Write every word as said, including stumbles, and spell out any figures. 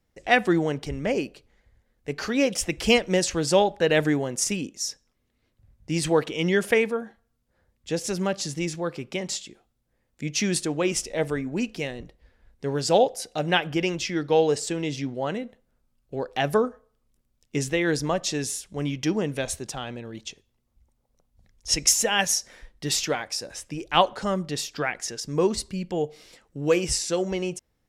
everyone can make that creates the can't-miss result that everyone sees. These work in your favor just as much as these work against you. If you choose to waste every weekend, the result of not getting to your goal as soon as you wanted or ever is there as much as when you do invest the time and reach it. Success distracts us. The outcome distracts us. Most people waste so many